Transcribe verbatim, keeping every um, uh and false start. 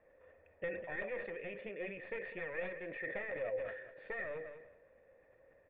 In August of eighteen eighty-six, he arrived in Chicago. So,